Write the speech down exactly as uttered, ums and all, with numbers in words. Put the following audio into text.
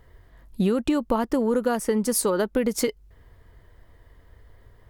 YouTube பார்த்து ஊறுகாய் செஞ்சு சொதப்பிடுச்சு.